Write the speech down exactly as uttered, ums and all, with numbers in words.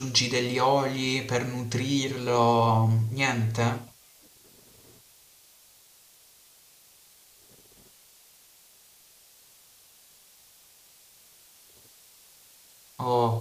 aggiungi degli oli per nutrirlo, niente? Oh,